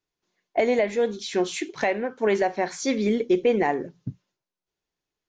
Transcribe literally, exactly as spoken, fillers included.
Elle est la juridiction suprême pour les affaires civiles et pénales.